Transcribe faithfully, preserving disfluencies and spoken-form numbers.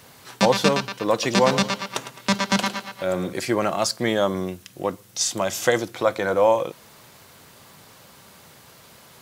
Also, the Logic one. Um, if you want to ask me um, what's my favorite plugin at all,